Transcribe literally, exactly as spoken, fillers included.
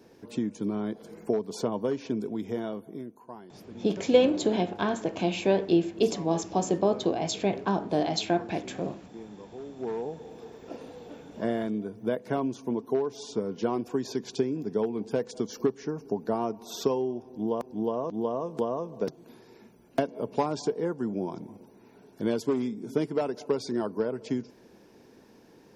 To you tonight for the salvation that we have in Christ. He claimed to have asked the cashier if it was possible to extract out the extra petrol. In the whole world, and that comes from, of course, uh, John three sixteen, the golden text of Scripture. For God so loved, love, love, love that that applies to everyone. And as we think about expressing our gratitude.